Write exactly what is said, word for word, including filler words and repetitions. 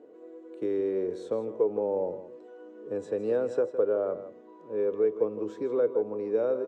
que son como enseñanzas para eh, reconducir la comunidad